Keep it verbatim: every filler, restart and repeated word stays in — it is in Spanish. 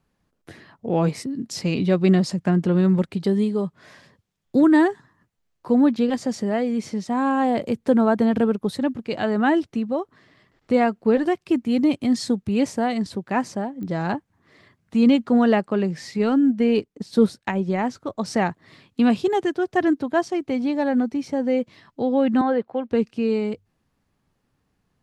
Uy, s- sí, yo opino exactamente lo mismo porque yo digo, una, ¿cómo llegas a esa edad y dices, ah, esto no va a tener repercusiones? Porque además el tipo, ¿te acuerdas que tiene en su pieza, en su casa, ya? Tiene como la colección de sus hallazgos. O sea, imagínate tú estar en tu casa y te llega la noticia de, uy, no, disculpe, es que